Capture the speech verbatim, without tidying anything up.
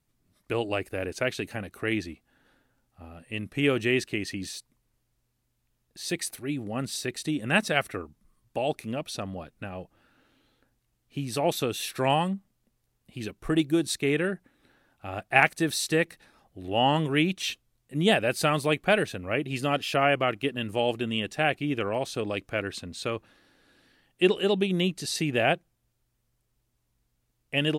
built like that. It's actually kind of crazy. Uh, in P O J's case, he's six three, one sixty, and that's after bulking up somewhat. Now, he's also strong. He's a pretty good skater. Uh, active stick, long reach. And yeah, that sounds like Pettersson, right? He's not shy about getting involved in the attack either, also like Pettersson. So it'll it'll be neat to see that. And it'll